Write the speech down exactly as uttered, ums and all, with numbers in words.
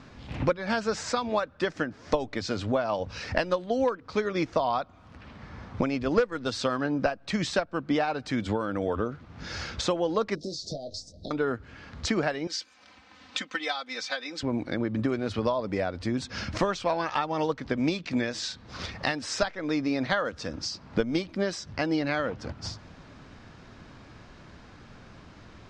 but it has a somewhat different focus as well. And the Lord clearly thought, when he delivered the sermon, that two separate Beatitudes were in order. So we'll look at this text under two headings, two pretty obvious headings, and we've been doing this with all the Beatitudes. First, I want, I want to look at the meekness, and secondly, the inheritance. The meekness and the inheritance.